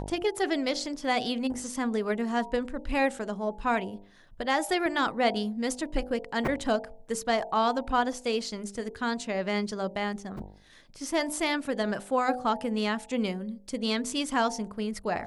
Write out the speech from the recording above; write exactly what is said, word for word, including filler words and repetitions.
Tickets of admission to that evening's assembly were to have been prepared for the whole party, but as they were not ready, Mister Pickwick undertook, despite all the protestations to the contrary of Angelo Bantam, to send Sam for them at four o'clock in the afternoon to the M C's house in Queen Square.